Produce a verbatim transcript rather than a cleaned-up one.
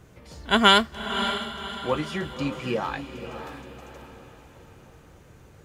Uh-huh. What is your D P I?